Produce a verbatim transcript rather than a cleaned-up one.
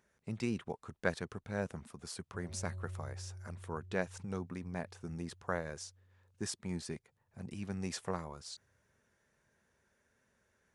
Indeed, what could better prepare them for the supreme sacrifice and for a death nobly met than these prayers, this music, and even these flowers?